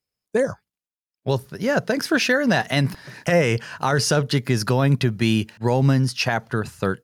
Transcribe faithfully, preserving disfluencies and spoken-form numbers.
there. Well, th- yeah, thanks for sharing that. And hey, our subject is going to be Romans chapter thirteen.